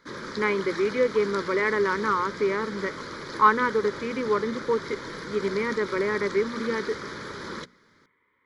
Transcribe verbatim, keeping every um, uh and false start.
நான் இந்த வீடியோ கேமை விளையாடலான்னு ஆசையாக இருந்தேன், ஆனால் அதோட சீடி உடஞ்சி போச்சு. இனிமேல் அதை விளையாடவே முடியாது.